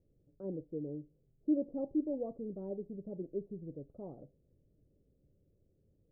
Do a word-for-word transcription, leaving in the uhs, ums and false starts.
I'm assuming, he would tell people walking by that he was having issues with his car.